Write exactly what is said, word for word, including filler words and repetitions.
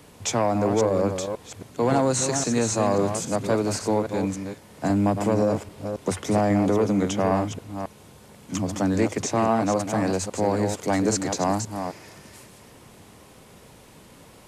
guitar in the world. But when I was sixteen years old, I played with the Scorpions, and my brother was playing the rhythm guitar. I was playing the lead guitar, and I was playing a Les Paul. He was playing this guitar.